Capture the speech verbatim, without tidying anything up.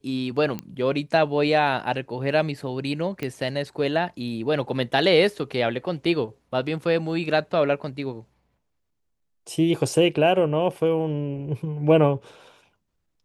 Y bueno, yo ahorita voy a, a recoger a mi sobrino que está en la escuela y bueno, comentarle esto, que hablé contigo. Más bien fue muy grato hablar contigo. Sí, José, claro, ¿no? Fue un, bueno,